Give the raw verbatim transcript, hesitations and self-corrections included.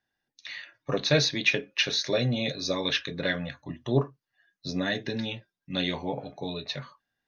Про це свідчать численні залишки древніх культур, знайдені на його околицях.